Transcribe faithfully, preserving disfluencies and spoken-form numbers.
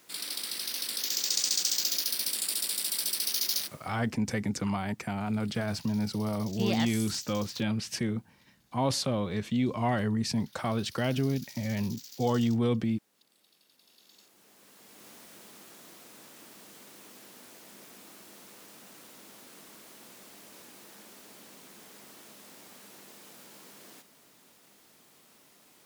I can take into my account. I know Jasmine as well will yes. use those gems too. Also, if you are a recent college graduate and or you will be,